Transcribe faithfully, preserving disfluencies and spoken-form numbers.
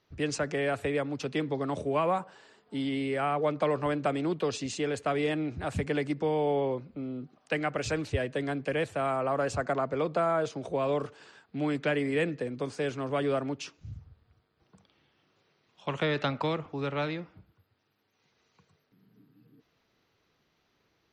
Piensa que hace ya mucho tiempo que no jugaba y ha aguantado los noventa minutos, y si él está bien hace que el equipo tenga presencia y tenga entereza a la hora de sacar la pelota. Es un jugador muy clarividente, entonces nos va a ayudar mucho. Jorge Betancor, U D Radio.